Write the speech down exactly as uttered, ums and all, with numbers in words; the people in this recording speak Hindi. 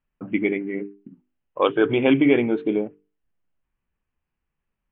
भी करेंगे और फिर अपनी हेल्प भी करेंगे उसके लिए।